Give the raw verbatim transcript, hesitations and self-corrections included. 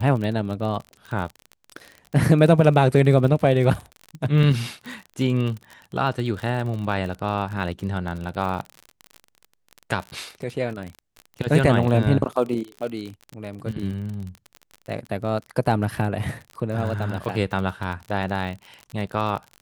ให้ผมแนะนำมันก็ครับ ไม่ต้องไปลำบากตัวเองดีกว่ามันต้องไปดีกว่า อืม จริงเราอาจจะอยู่แค่มุมไบแล้วก็หาอะไรกินเท่านั้น แล้วก็กลับ เที่ยวเที่ยวหน่อยเที่ยวเที่ยวแต่หน่อยโรงแรมที่นู่นเขาดีเขาดีโรงแรมก็ดี แต่แต่ก็ก็ตามราคาแหละ คุณภาพก็ตามราโอคาเคตามราคาได้ได้ไงก็